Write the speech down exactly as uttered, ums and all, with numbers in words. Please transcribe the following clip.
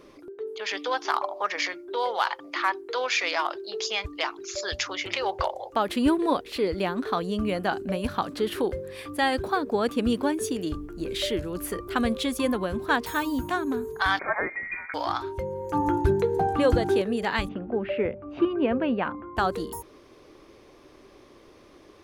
就是多早或者是多晚，他都是要一天两次出去遛狗。保持幽默是良好姻缘的美好之处，在跨国甜蜜关系里也是如此。他们之间的文化差异大吗？啊，我六个甜蜜的爱情故事，七年未养到底